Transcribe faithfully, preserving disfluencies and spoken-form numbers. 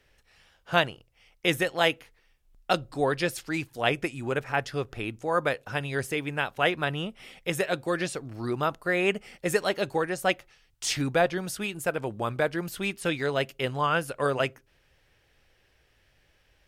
Honey, is it like a gorgeous free flight that you would have had to have paid for, but honey, you're saving that flight money? Is it a gorgeous room upgrade? Is it like a gorgeous like two bedroom suite instead of a one bedroom suite? So your like in-laws or like,